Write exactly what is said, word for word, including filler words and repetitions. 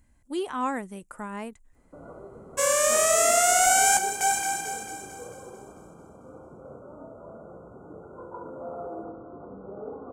"We are," they cried.